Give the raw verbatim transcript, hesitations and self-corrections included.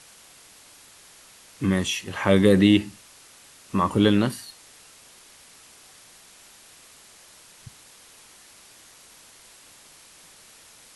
ماشي. الحاجة دي مع كل الناس؟